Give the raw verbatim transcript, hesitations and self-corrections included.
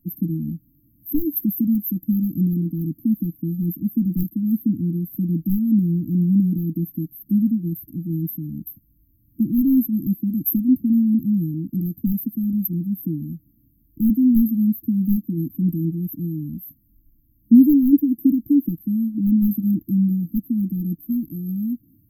of today. First, the city of Sakata and Yamagata Prefecture has issued evacuation orders for the Daiamai and Yamada districts due to the risk of landslides. The orders were issued at seven twenty-one a m and are classified as level four, urging residents to evacuate from dangerous areas. Moving on to Akita Prefecture, one resident in the Hachiragata Tree area